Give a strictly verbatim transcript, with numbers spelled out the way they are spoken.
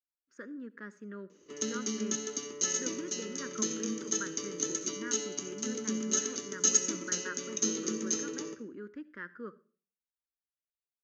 dẫn như casino, slot game. Được biết đến là cổng game thuộc bản quyền của Việt Nam, vì thế nơi này hứa hẹn là môi trường bài bạc quen thuộc đối với các bet thủ yêu thích cá cược.